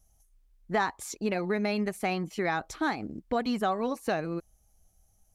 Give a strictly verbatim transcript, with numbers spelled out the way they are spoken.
that, you know, remain the same throughout time. Bodies are also